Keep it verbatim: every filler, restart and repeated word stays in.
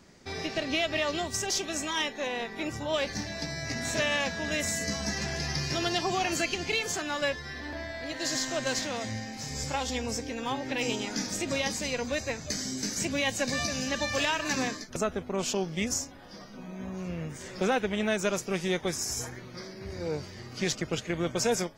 Пітер Гебріел, ну все, що ви знаєте, Пінк Флойд, це колись, ну ми не говоримо за Кінг Крімсон, але мені дуже шкода, що справжньої музики нема в Україні. Всі бояться її робити, всі бояться бути непопулярними. Казати про шоу-біз, ви знаєте, мені навіть зараз трохи якось кішки пошкрібли по серцю.